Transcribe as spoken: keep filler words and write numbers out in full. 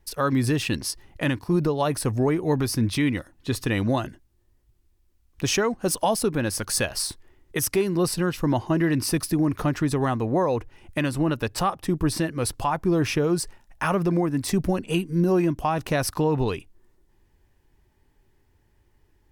are musicians and include the likes of Roy Orbison Junior, just to name one. The show has also been a success. It's gained listeners from one hundred sixty-one countries around the world and is one of the top two percent most popular shows out of the more than two point eight million podcasts globally.